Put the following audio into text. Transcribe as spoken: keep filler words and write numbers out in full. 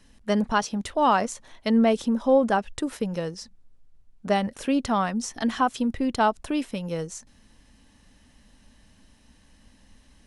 Then pat him twice and make him hold up two fingers. Then three times and have him put up three fingers.